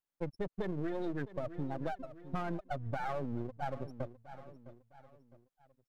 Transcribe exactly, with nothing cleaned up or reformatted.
it's just been really refreshing. I've gotten a ton of value out of this book.